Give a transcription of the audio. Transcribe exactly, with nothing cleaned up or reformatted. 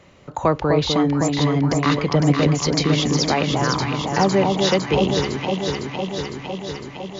corporations and academic institutions right now, as it should be.